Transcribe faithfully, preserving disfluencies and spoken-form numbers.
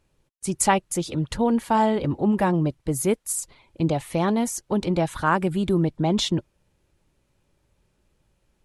Sie zeigt sich im Tonfall, im Umgang mit Besitz, in der Fairness und in der Frage, wie du mit Menschen